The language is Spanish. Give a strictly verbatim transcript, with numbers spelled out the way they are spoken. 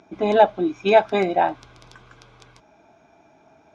de la Policía Federal.